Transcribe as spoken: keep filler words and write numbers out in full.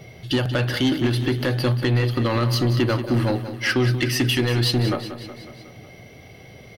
Pierre Patry, le spectateur pénètre dans l'intimité d'un couvent, chose exceptionnelle au cinéma.